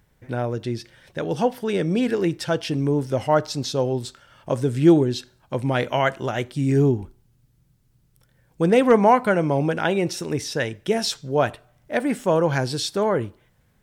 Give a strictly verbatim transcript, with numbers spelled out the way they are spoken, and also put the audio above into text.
technologies that will hopefully immediately touch and move the hearts and souls of the viewers of my art like you. When they remark on a moment, I instantly say, guess what? Every photo has a story.